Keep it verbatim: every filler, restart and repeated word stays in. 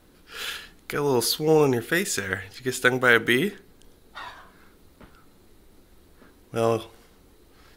Got a little swollen in your face there. Did you get stung by a bee? Well,